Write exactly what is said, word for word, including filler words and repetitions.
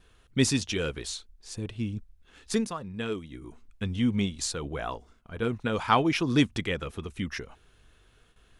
"Missus Jervis," said he, "since I know you, and you me so well, I don't know how we shall live together for the future."